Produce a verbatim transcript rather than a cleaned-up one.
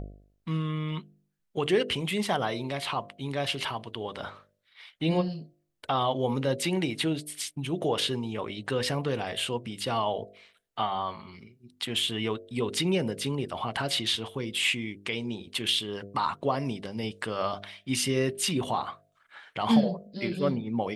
嗯，我觉得平均下来应该差不应该是差不多的，因为嗯啊、呃我们的经理就是，如果是你有一个相对来说比较，嗯，就是有有经验的经理的话，他其实会去给你就是把关你的那个一些计划，然后嗯比如说嗯嗯。你某一